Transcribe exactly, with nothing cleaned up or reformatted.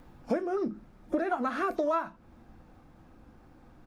เฮ้ยมึงกูได้ดอกมาห้าตัว